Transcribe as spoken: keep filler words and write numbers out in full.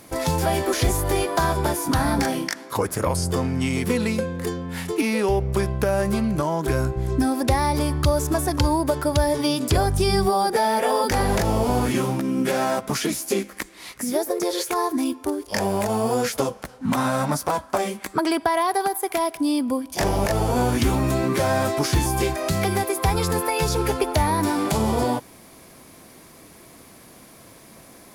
Твой пушистый папа с мамой, хоть ростом невелик и опыта немного, но вдали космоса глубокого ведет его дорога. О, Юнга, пушистик, к звездам держишь славный путь. О, чтоб мама с папой могли порадоваться как-нибудь. О, Юнга, пушистик, когда ты станешь настоящим капитаном.